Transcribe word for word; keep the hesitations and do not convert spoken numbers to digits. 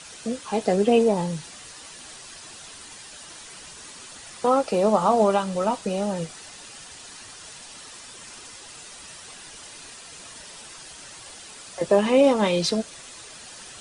Phải tự đi à. Nó kiểu bỏ bù lăng bù lóc vậy rồi. Tôi thấy mày xuống